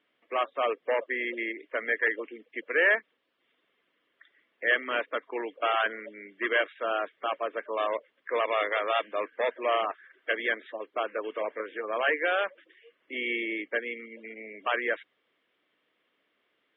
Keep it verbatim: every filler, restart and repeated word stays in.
plaça El Popi també ha caigut un xiprer. Hem estat col·locant diverses tapes de claveguedat del poble que havien saltat degut a la pressió de l'aigua i tenim diverses